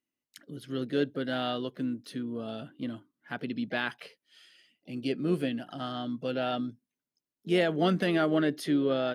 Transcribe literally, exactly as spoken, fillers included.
It was really good, but uh, looking to uh, you know happy to be back and get moving. Um, but um, yeah, one thing I wanted to uh,